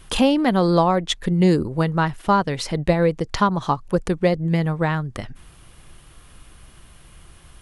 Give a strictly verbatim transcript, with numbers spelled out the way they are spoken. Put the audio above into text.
came in a large canoe when my fathers had buried the tomahawk with the red men around them.